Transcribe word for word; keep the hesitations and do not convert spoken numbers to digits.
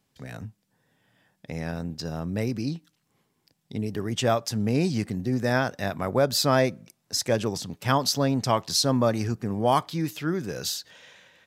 man. And uh, maybe you need to reach out to me. You can do that at my website, schedule some counseling, talk to somebody who can walk you through this.